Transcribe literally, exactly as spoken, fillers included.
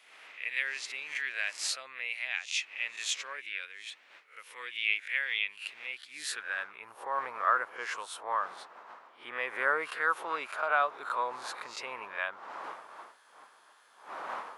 and there is danger that some may hatch and destroy the others before the Aparian can make use of them in forming artificial swarms. He may very carefully cut out the combs containing them,